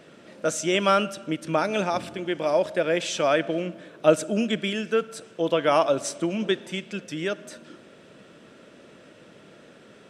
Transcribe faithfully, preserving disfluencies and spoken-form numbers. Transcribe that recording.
dass jemand mit mangelhaftem Gebrauch der Rechtschreibung als ungebildet oder gar als dumm betitelt wird